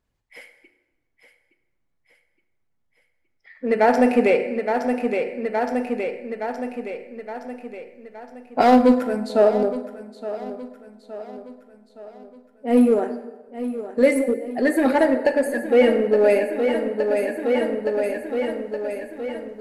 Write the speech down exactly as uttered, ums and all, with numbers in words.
نبعت لك هدايا، نبعت لك هدايا، نبعت لك هدايا، نبعت لك هدايا، نبعت لك هدايا، نبعت لك هدايا. اه بكرة ان شاء اه الله. بكرة ان شاء الله، بكرة ان شاء الله، بكرة ان شاء الله. ايوه. ايوه. لازم ايوه. لازم اخرج لازم الطاقة لازم السلبية اخرج من الطاقة جوايا. السلبية من جوايا، من جوايا، من جوايا، من جوايا.